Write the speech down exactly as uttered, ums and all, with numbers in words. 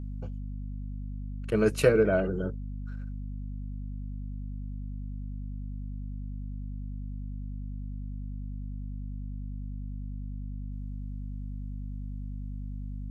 Que no es chévere, la verdad.